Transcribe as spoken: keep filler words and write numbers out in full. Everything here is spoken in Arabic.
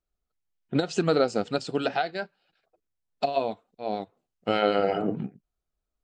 في نفس المدرسة، في نفس كل حاجة. اه اه. آه،